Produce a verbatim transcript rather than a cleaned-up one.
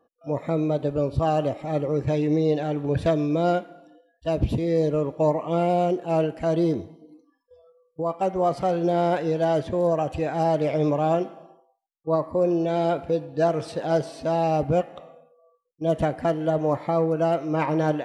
محمد بن صالح العثيمين المسمى تفسير القرآن الكريم. وقد وصلنا إلى سورة آل عمران، وكنا في الدرس السابق نتكلم حول معنى